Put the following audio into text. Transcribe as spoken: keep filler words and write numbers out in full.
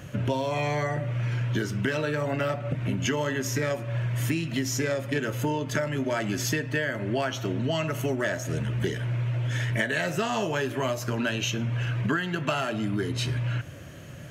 bar. Just belly on up, enjoy yourself, feed yourself, get a full tummy while you sit there and watch the wonderful wrestling event. And as always, Roscoe Nation, bring the bayou with you.